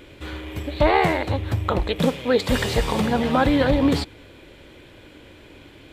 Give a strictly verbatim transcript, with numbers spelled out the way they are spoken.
Eh, como que tú fuiste el que se comió a mi marido y a mis...